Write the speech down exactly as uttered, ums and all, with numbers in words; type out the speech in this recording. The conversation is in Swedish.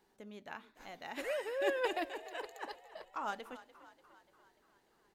Middag är det. Ja, det får...